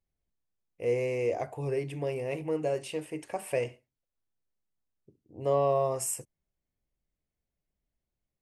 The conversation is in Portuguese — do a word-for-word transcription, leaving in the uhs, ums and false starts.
É, acordei de manhã, a irmã dela tinha feito café. Nossa,